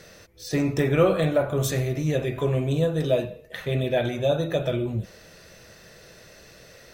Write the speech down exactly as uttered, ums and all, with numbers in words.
Se integró en la Consejería de Economía de la Generalidad de Cataluña.